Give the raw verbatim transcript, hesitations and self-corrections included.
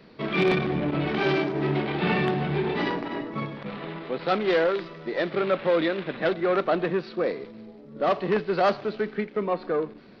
For some years, the Emperor Napoleon had held Europe under his sway. And after his disastrous retreat from Moscow,